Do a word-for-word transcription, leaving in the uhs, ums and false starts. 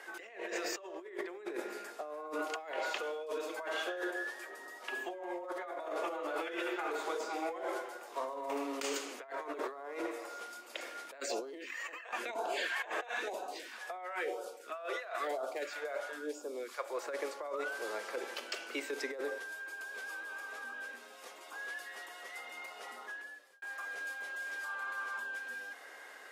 Damn, this is so weird doing this. Um, alright, so this is my shirt. Before we work out, I'm gonna put on my hoodie to kind of sweat some more. Um, back on the grind. That's weird. Alright, uh, yeah, alright, I'll catch you after this in a couple of seconds probably when I cut it, piece it together.